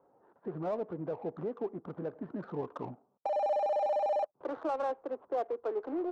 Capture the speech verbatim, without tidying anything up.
Сигналы по недохоп леку и профилактичных сродков. Пришла врач тридцать пятой поликлиники.